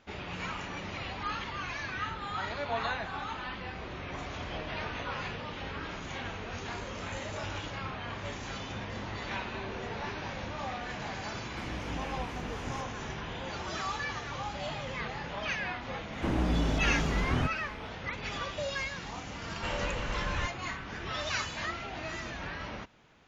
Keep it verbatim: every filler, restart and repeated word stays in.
ยังไม่หมดเลย